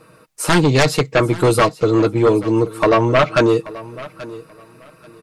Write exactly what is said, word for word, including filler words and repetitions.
Sanki gerçekten bir göz altlarında bir yorgunluk falan var. Hani